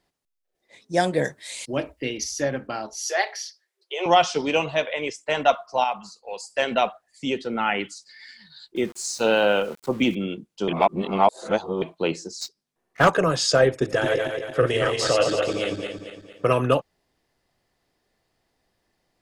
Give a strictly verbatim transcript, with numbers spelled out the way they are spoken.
Younger. What they said about sex. In Russia, we don't have any stand-up clubs or stand-up theater nights. It's uh, forbidden to in our places. How can I save the day from the outside looking in when I'm not